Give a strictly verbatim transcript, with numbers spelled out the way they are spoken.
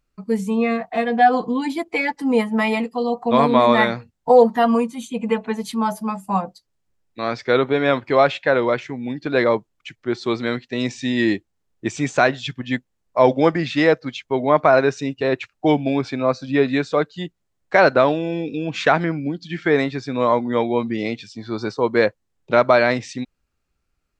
A cozinha era da lu- luz de teto mesmo. Aí ele colocou uma Normal, luminária. né? Ou tá muito chique, depois eu te mostro uma foto. Nossa, quero ver mesmo, porque eu acho, cara, eu acho muito legal, tipo, pessoas mesmo que têm esse, esse insight, tipo, de algum objeto, tipo, alguma parada, assim, que é, tipo, comum, assim, no nosso dia a dia, só que, cara, dá um, um charme muito diferente, assim, no, em algum ambiente, assim, se você souber trabalhar em cima.